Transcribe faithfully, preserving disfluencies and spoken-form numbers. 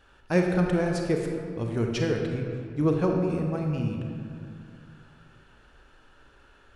I have come to ask if, of your charity, you will help me in my need.